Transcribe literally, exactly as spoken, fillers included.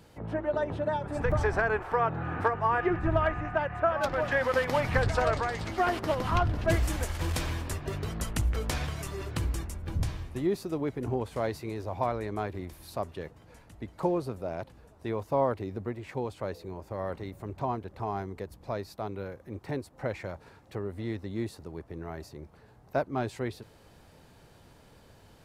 Tribulation out in Sticks front. His head in front from Iron. Utilises that turn of a Jubilee weekend celebration. Frankel unbeaten. The use of the whip in horse racing is a highly emotive subject. Because of that, the authority, the British Horse Racing Authority, from time to time gets placed under intense pressure to review the use of the whip in racing. That most recent